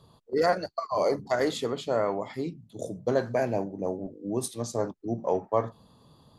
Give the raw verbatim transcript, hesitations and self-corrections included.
يعني اه انت عايش يا باشا وحيد، وخد بالك بقى لو لو وسط مثلا جروب او بارت،